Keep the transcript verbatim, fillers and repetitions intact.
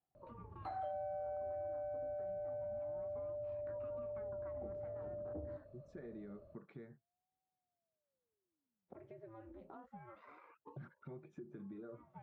¿En serio? ¿Por qué? Porque se me olvidó. ¿Cómo que se te olvidó?